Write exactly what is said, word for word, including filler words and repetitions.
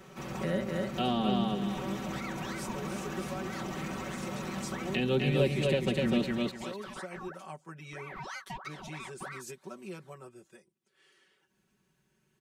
Um, and they'll give you like your stuff, like your most, your most. So excited to offer to you good Jesus music. Let me add one other thing.